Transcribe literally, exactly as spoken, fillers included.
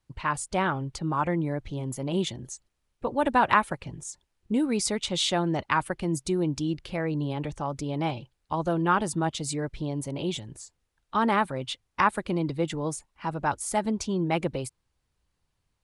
passed down to modern Europeans and Asians. But what about Africans? New research has shown that Africans do indeed carry Neanderthal D N A, although not as much as Europeans and Asians. On average, African individuals have about seventeen megabases